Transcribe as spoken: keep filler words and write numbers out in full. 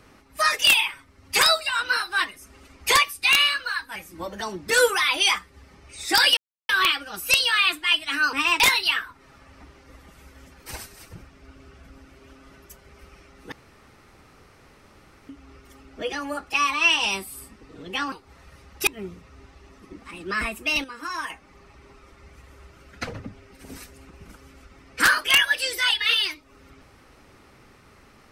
Fuck yeah! Told y'all motherfuckers! Touchdown, motherfuckers! What we gonna do right here? Show you how we gonna send your ass back to the home. I'm telling y'all. We gonna whoop that ass. We gonna tipping. It's been in my heart. I don't care what you say, man.